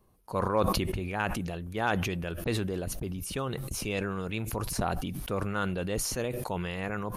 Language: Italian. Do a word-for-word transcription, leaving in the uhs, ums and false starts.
Corrotti e piegati dal viaggio e dal peso della spedizione, si erano rinforzati, tornando ad essere come erano